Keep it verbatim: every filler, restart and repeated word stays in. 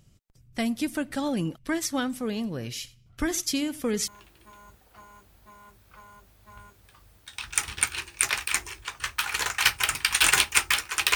Thank you for calling. Press one for English. Press two for...